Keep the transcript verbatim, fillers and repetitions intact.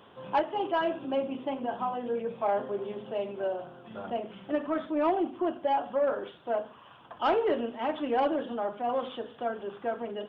I think I maybe sang the Hallelujah part when you sang the no. thing. And of course, we only put that verse, but I didn't. Actually, others in our fellowship started discovering that